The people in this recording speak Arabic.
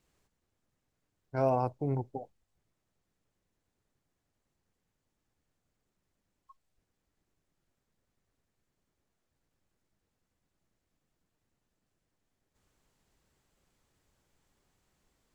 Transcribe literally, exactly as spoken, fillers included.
اه هتكون ركوع.